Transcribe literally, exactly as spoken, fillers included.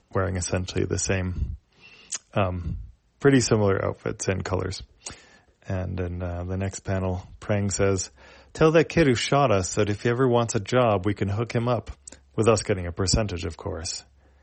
wearing essentially the same, um, pretty similar outfits and colors. And in uh, the next panel, Prang says, "Tell that kid who shot us that if he ever wants a job, we can hook him up, with us getting a percentage, of course."